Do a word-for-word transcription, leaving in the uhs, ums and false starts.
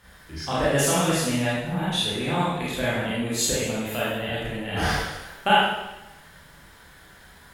I bet there's someone listening going, oh, actually, we are experimenting with spitting on your phone and opening it out. That